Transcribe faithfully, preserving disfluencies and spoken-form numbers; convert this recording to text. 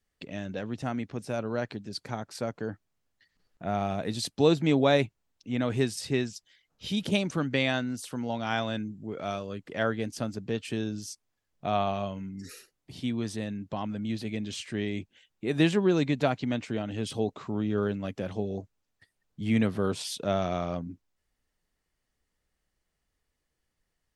and every time he puts out a record, this cocksucker, uh, it just blows me away. You know, his his he came from bands from Long Island, uh, like Arrogant Sons of Bitches. Um, he was in Bomb the Music Industry. Yeah, there's a really good documentary on his whole career and like that whole universe. Um,